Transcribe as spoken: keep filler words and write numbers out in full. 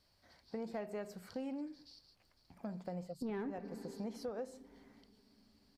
bin ich halt sehr zufrieden. Und wenn ich das Gefühl ja. habe, dass das nicht so ist,